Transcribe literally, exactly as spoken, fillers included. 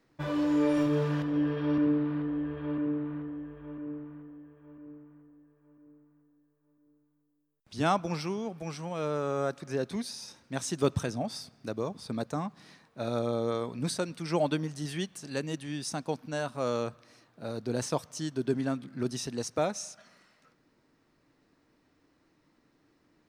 Bien, bonjour, bonjour euh, à toutes et à tous. Merci de votre présence, d'abord, ce matin. Euh, nous sommes toujours en deux mille dix-huit, l'année du cinquantenaire euh, euh, de la sortie de deux mille un de l'Odyssée de l'espace.